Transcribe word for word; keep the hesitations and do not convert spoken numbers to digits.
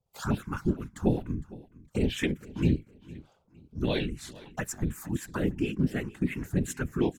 Kralle machen und toben. Er schimpft nie. Neulich, als ein Fußball gegen sein Küchenfenster flog,